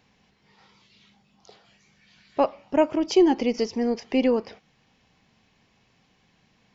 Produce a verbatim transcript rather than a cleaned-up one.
прокрути на тридцать минут вперед